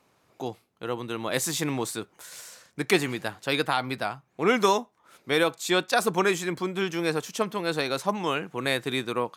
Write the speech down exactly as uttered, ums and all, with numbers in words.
꼭 여러분들 뭐 애쓰시는 모습 느껴집니다. 저희가 다 압니다. 오늘도 매력 쥐어짜서 보내주시는 분들 중에서 추첨 통해서 저희가 선물 보내드리도록